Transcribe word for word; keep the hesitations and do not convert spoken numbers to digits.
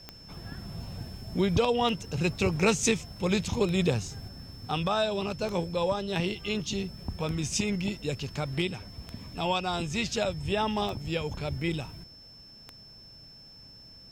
We don't want retrogressive political leaders ambaye wanataka kugawanya hii nchi kwa misingi ya kikabila na wanaanzisha vyama vya ukabila.